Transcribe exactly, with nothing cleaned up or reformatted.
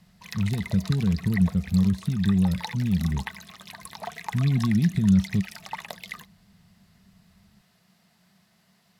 взять которое, кроме как на Руси, было негде. Неудивительно, что